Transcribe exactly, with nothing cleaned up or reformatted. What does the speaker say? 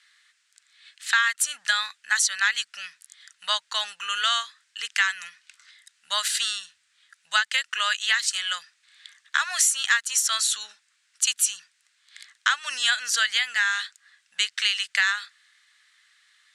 Fati dan nationali kun bo konglo lo likanu bo fin boake klo yafien lo amusi ati sonsu titi amunia nzolienga beklelika